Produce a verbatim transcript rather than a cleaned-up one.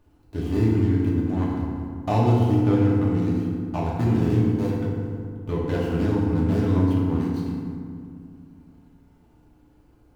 De zeven uur in de morgen. Alle vliegtuigenfamilies, afkundig ingetrokken door personeel van de Nederlandse politie.